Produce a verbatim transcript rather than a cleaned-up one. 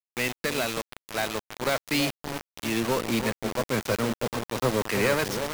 mente la, la locura así, y digo, y me pongo a pensar en un poco de cosas, porque ya ves,